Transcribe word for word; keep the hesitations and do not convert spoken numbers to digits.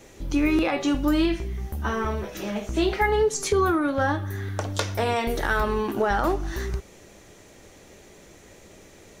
theory, I do believe. Um, and I think her name's Tularula. And, um, well,